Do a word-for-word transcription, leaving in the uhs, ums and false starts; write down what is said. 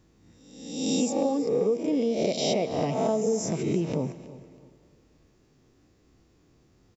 His bones routinely get shed by thousands of people.